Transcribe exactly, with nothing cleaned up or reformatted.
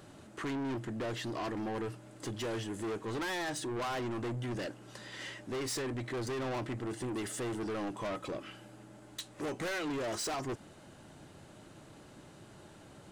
Premium Productions Automotive to judge their vehicles. And I asked why, you know, they do that. They said because they don't want people to think they favor their own car club. Well, apparently uh, Southwest